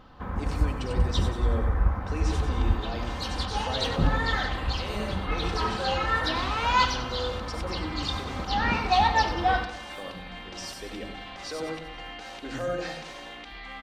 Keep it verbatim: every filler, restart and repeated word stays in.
If you enjoyed this video, please hit the like and subscribe button, and make sure to remember somebody who used from this video. So we heard